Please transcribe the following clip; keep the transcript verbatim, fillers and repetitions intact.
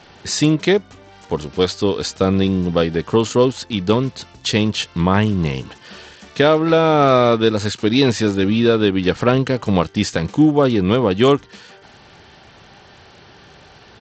Cinque, por supuesto, Standing by the Crossroads y Don't Change My Name, que habla de las experiencias de vida de Villafranca como artista en Cuba y en Nueva York,